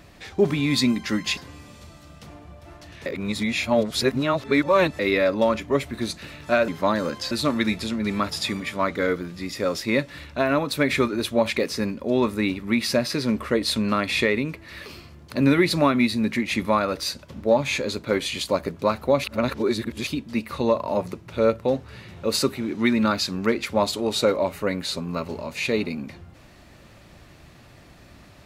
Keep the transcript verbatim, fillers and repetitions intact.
We'll be using Druchii. As usual, setting out, we buy a uh, larger brush because uh, the violet. It's not really doesn't really matter too much if I go over the details here, and I want to make sure that this wash gets in all of the recesses and creates some nice shading. And the reason why I'm using the Druchii Violet wash as opposed to just like a black wash is to just keep the colour of the purple. It'll still keep it really nice and rich whilst also offering some level of shading.